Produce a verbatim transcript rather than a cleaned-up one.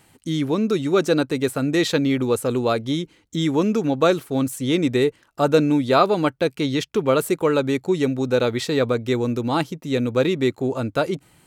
ಈ ಒಂದು ಯುವಜನತೆಗೆ ಸಂದೇಶ ನೀಡುವ ಸಲುವಾಗಿ ಈ ಒಂದು ಮೊಬೈಲ್ ಫೋನ್ಸ್ ಏನಿದೆ ಅದನ್ನು ಯಾವ ಮಟ್ಟಕ್ಕೆ ಎಷ್ಟು ಬಳಸಿಕೊಳ್ಳಬೇಕು ಎಂಬುದರ ವಿಷಯ ಬಗ್ಗೆ ಒಂದು ಮಾಹಿತಿಯನ್ನು ಬರೀಬೇಕು ಅಂತ ಇ